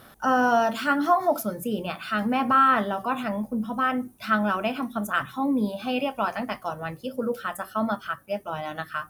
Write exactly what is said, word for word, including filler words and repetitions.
เอ่อทางห้องหกศูนย์สี่เนี่ยทั้งแม่บ้านแล้วก็ทั้งคุณพ่อบ้านทางเราได้ทำความสะอาดห้องนี้ให้เรียบร้อยตั้งแต่ก่อนวันที่คุณลูกค้าจะเข้ามาพักเรียบร้อยแล้วนะคะ